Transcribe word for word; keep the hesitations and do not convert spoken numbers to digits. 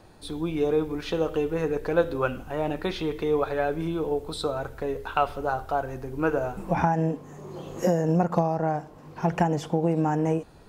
isugu yeeray bulshada qaybaheeda kala duwan ayaana ka sheekay waxyaabihii oo ku soo arkay xaafadaha qaar ee degmada waxaan marka hore halkaan iskugu imaanay